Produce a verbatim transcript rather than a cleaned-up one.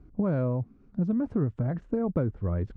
Well, as a matter of fact, they are both right.